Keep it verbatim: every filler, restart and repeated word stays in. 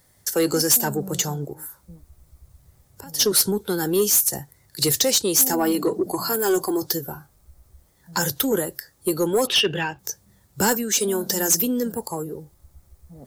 twojego zestawu pociągów. Patrzył smutno na miejsce, gdzie wcześniej stała jego ukochana lokomotywa. Arturek, jego młodszy brat, bawił się nią teraz w innym pokoju.